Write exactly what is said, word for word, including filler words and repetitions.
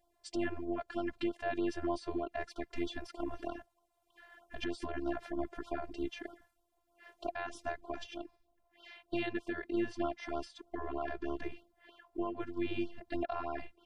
understand what kind of gift that is and also what expectations come with that. I just learned that from a profound teacher, to ask that question. And if there is not trust or reliability, what would we and I